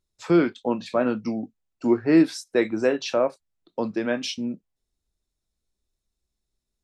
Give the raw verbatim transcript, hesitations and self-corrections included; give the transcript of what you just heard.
erfüllt. Und ich meine, du, du hilfst der Gesellschaft und den Menschen